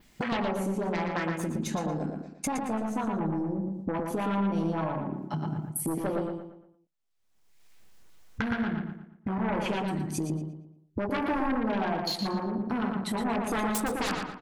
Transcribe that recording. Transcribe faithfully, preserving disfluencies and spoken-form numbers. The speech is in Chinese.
他的时间还蛮紧凑的，再加上我们国家没有呃直飞，啊，然后我需要转机，我大概用了从啊从我家出发